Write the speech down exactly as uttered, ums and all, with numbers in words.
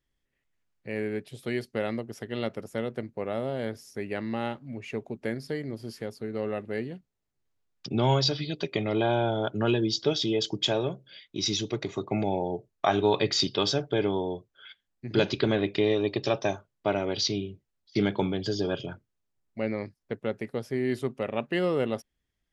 Eh, de hecho, estoy esperando que saquen la tercera temporada. eh, se llama Mushoku Tensei. No sé si has oído hablar de ella. No, esa fíjate que no la, no la he visto, sí he escuchado y sí supe que fue como algo exitosa, pero Ujú. platícame de qué, de qué trata para ver si, si me convences de verla. Bueno, te platico así súper rápido de las